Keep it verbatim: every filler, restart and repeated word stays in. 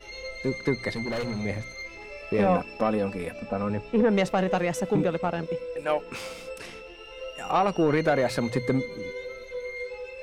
Ty- tykkäsin kyllä ihmemiehestä vielä paljonkin. Ja, tota, no, niin... Ihmemies vai Ritariassa, kumpi oli parempi? No, alkuun Ritariassa, mutta sitten